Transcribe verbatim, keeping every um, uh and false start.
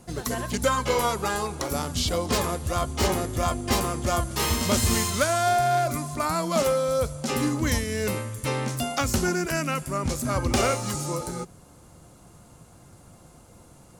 If you don't go around, well, I'm sure gonna drop, gonna drop, gonna drop. My sweet little flower, you win. I spin it and I promise I will love you forever.